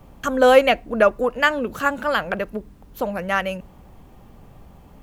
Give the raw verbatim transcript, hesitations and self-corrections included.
ทำเลยเนี่ยเดี๋ยวกูนั่งอยู่ข้างข้างหลังกันเดี๋ยวกูส่งสัญญาณเอง